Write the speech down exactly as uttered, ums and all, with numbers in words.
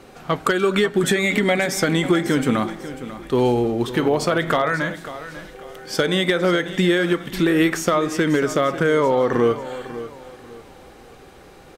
अब कई लोग ये पूछेंगे कि मैंने सनी को ही क्यों चुना, तो उसके बहुत सारे कारण हैं। सनी एक ऐसा व्यक्ति है जो पिछले एक साल से मेरे साथ है और